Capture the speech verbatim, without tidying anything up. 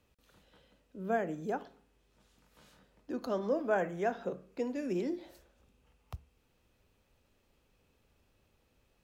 Välja. Du kan nå välja höcken du vill.